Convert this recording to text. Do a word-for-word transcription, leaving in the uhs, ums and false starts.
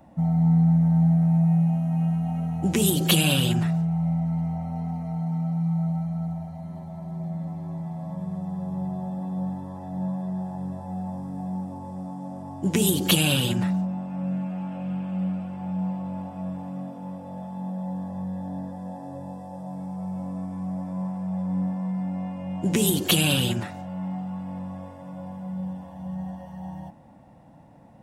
The game. The game. The game.